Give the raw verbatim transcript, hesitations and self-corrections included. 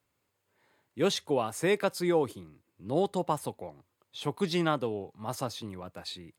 よしこは生活用品、ノートパソコン、食事などをマサシに渡し、